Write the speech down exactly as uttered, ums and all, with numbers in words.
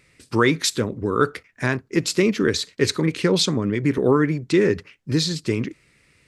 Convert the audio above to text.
brakes don't work, and it's dangerous. It's going to kill someone. Maybe it already did. This is dangerous.